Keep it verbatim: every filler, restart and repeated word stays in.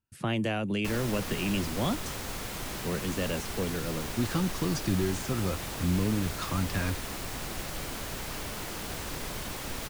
find out later what the aliens want? Or is that a spoiler alert? We come close to, there's sort of a moment of contact